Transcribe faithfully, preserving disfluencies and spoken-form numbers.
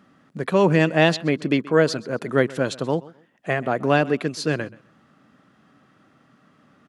The Kohen asked me to be present at the great festival, and I gladly consented.